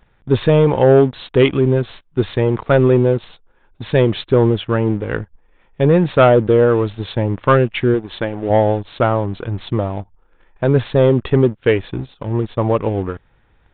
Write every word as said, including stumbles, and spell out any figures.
The same old stateliness, the same cleanliness, the same stillness reigned there, and inside there was the same furniture, the same walls, sounds, and smell, and the same timid faces, only somewhat older.